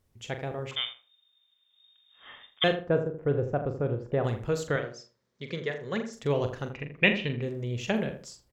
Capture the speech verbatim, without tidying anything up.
check out our show. That does it for this episode of Scaling Postgres. You can get links to all the content mentioned in the show notes.